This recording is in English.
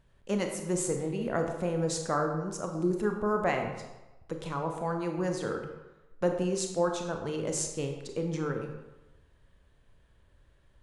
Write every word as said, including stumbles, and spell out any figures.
In its vicinity are the famous gardens of Luther Burbank, the California Wizard, but these fortunately escaped injury.